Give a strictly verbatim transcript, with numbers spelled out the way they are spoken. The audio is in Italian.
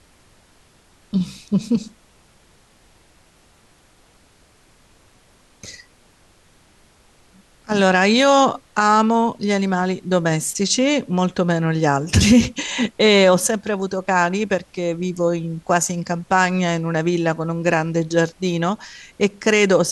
Allora, io amo gli animali domestici, molto meno gli altri, e ho sempre avuto cani perché vivo in- quasi in campagna, in una villa con un grande giardino e credo,